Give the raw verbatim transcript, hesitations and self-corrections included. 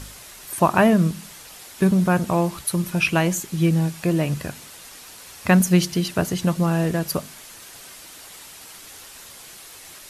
vor allem irgendwann auch zum Verschleiß jener Gelenke. Ganz wichtig, was ich nochmal dazu